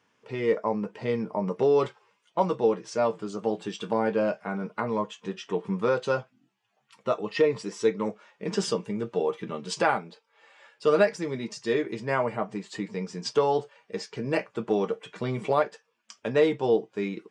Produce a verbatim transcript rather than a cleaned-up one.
appear on the pin on the board. On the board itself there's a voltage divider and an analog to digital converter that will change this signal into something the board can understand. So the next thing we need to do is, now we have these two things installed, is connect the board up to CleanFlight, enable the